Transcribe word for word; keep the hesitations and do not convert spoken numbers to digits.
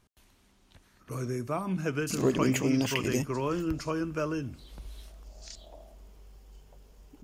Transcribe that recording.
Roedd ei fam hefyd yn poeni bod ei groen yn troi yn felyn.